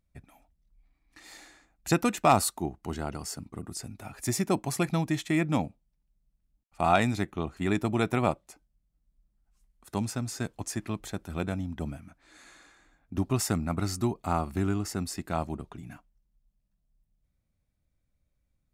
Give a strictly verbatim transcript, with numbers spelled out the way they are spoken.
jednou. Přetoč pásku, požádal jsem producenta. Chci si to poslechnout ještě jednou. Fajn, řekl, chvíli to bude trvat. V tom jsem se ocitl před hledaným domem. Dupl jsem na brzdu a vylil jsem si kávu do klína.